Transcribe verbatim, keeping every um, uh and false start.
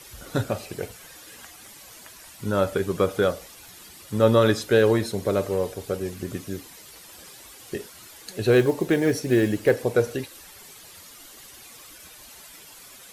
Non, ça il faut pas faire. Non, non, les super-héros ils sont pas là pour, pour faire des, des bêtises. Et j'avais beaucoup aimé aussi les, les quatre fantastiques.